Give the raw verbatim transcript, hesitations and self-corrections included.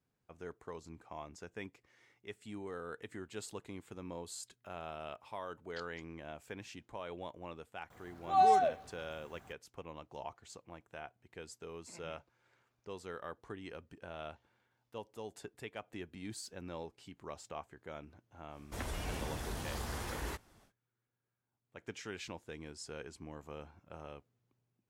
have their pros and cons. I think if you were if you were just looking for the most uh, hard-wearing uh, finish, you'd probably want one of the factory ones oh! that uh, like gets put on a Glock or something like that, because those uh, those are, are pretty uh, they'll they'll t- take up the abuse and they'll keep rust off your gun, um, and they'll look okay. Like the traditional thing is uh, is more of a uh,